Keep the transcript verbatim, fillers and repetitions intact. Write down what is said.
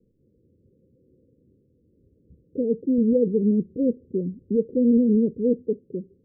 Какие ядерные пушки, если у меня нет выставки?